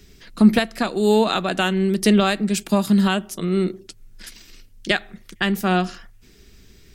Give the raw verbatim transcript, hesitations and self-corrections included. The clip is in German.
komplett K O, aber dann mit den Leuten gesprochen hat und ja, einfach